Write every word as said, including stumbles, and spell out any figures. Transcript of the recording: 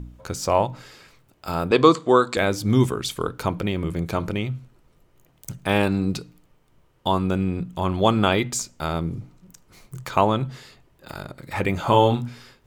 Casal. Uh, they both work as movers for a company, a moving company. And on the on one night, um, Colin, uh, heading home,